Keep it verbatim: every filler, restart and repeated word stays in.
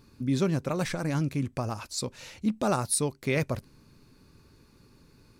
bisogna tralasciare anche il palazzo. Il palazzo, che è particolare